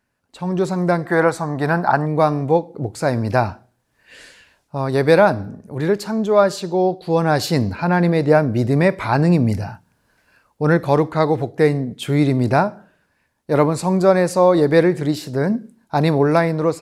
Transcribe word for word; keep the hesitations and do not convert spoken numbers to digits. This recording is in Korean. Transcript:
청주성당교회를 섬기는 안광복 목사입니다. 어, 예배란 우리를 창조하시고 구원하신 하나님에 대한 믿음의 반응입니다. 오늘 거룩하고 복된 주일입니다. 여러분 성전에서 예배를 드리시든 아니면 온라인으로